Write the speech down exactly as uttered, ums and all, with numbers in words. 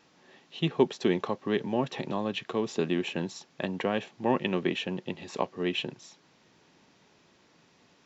He hopes to incorporate more technological solutions and drive more innovation in his operations.